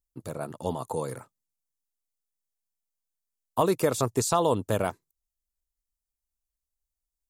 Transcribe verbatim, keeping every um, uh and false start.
Salonperän oma koira. Alikersantti Salonperä